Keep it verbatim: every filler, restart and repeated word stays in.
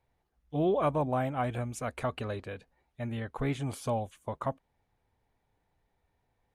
All other line items are calculated, and the equation solved for comprehension.